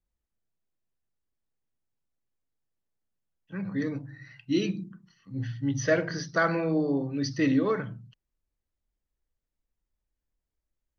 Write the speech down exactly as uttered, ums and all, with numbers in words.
Tranquilo. E me disseram que você está no, no exterior?